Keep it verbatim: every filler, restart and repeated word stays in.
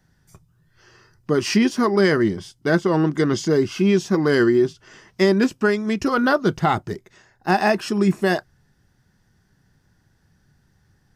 But she's hilarious. That's all I'm going to say. She is hilarious. And this brings me to another topic. I actually found...